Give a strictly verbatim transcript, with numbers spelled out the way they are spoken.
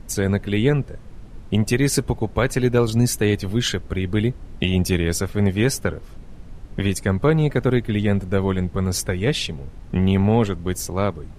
цена клиента. Интересы покупателей должны стоять выше прибыли и интересов инвесторов. Ведь компания, которой клиент доволен по-настоящему, не может быть слабой.